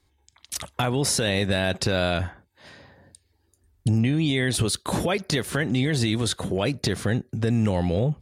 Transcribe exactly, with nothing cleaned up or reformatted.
I will say that uh, New Year's was quite different. New Year's Eve was quite different than normal.